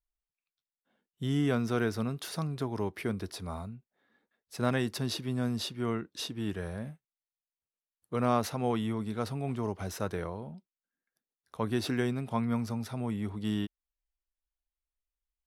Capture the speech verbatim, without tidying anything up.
이 연설에서는 추상적으로 표현됐지만 지난해 이천십이 년 십이월 십이일에 은하 삼 호 이 호기가 성공적으로 발사되어 거기에 실려있는 광명성 삼 호 이 호기